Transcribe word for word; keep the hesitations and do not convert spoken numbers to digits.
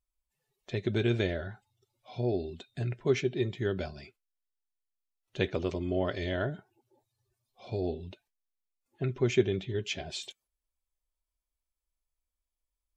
Take a bit of air, hold, and push it into your belly. Take a little more air, hold, and push it into your chest.